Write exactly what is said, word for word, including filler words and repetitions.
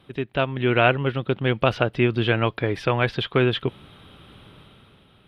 Eu tentar melhorar, mas nunca tomei um passo ativo do género, ok, são estas coisas que eu